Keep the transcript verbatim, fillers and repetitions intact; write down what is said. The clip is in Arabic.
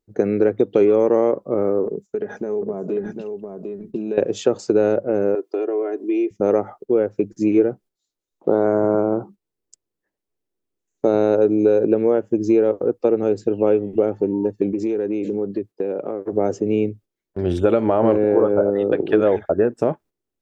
كان راكب طيارة آه، في رحلة، وبعدين ال- الشخص ده آه، الطيارة وقعت بيه، فراح وقع في جزيرة. ف... فلما وقع في جزيرة اضطر إن هو يسرفايف بقى في ال- في الجزيرة دي لمدة آه، أربع سنين. مش ده لما عمل كورة تقريبا آه، كده وحاجات، صح؟